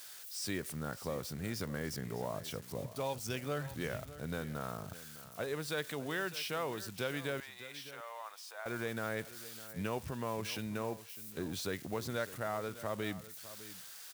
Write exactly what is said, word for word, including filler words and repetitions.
see it from that close, and he's amazing to watch up close. Dolph Ziggler? Yeah, and then uh, it was like a weird show. It was a W W E show on a Saturday night, no promotion, no. It was like, it wasn't that crowded, probably